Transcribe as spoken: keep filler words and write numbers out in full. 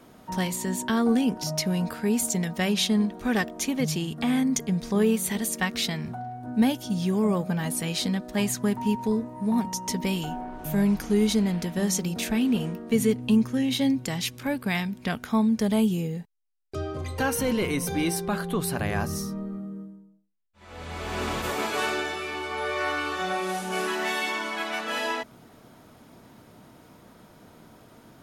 Places are linked to increased innovation, productivity, and employee satisfaction. Make your organisation a place where people want to be. For inclusion and diversity training, visit inclusion dash program dot com dot a u. تاسو له اس بي اس پختو سره یاست.